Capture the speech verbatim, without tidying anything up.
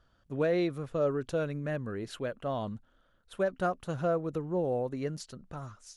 The wave of her returning memory swept on, swept up to her with a roar the instant past.